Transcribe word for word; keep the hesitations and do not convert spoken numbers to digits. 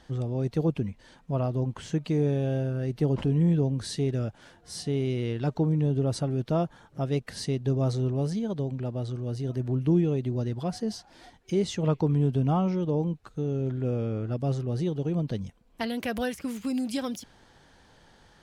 Nous avons été retenus. Voilà, donc ce qui a été retenu, donc c'est la commune de la Salvetat avec ses deux bases de loisirs, donc la base de loisirs des Boules-d'Ouire et du Bois des Brasses, et sur la commune de Nanges, donc euh, le, la base de loisirs de Rue Montagnier. Alain Cabrel, est-ce que vous pouvez nous dire un petit peu